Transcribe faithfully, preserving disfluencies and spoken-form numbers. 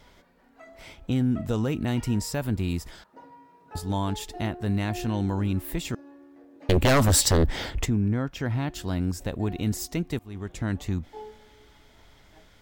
In the late nineteen seventies, it was launched at the National Marine Fisheries in Galveston to nurture hatchlings that would instinctively return to